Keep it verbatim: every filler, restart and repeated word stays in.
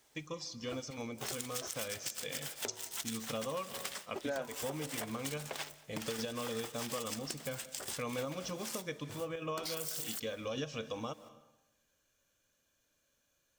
Chicos, yo en este momento soy más este ilustrador, artista claro. de cómic y de manga, entonces ya no le doy tanto a la música, pero me da mucho gusto que tú todavía lo hagas y que lo hayas retomado.